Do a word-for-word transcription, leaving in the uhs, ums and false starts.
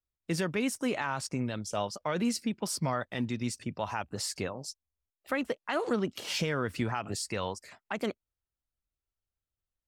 is they're basically asking themselves, are these people smart and do these people have the skills? Frankly, I don't really care if you have the skills. I can